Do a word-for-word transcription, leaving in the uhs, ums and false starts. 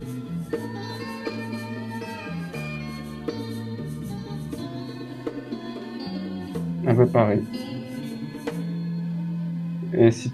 Un peu pareil. Et si